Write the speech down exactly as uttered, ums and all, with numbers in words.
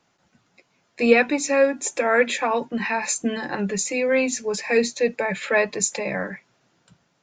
The episode starred Charlton Heston and the series was hosted by Fred Astaire.